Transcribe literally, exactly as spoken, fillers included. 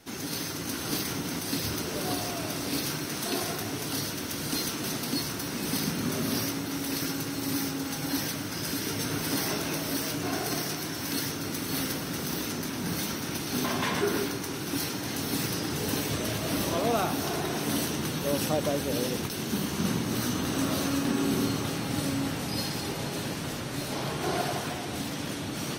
太白水了。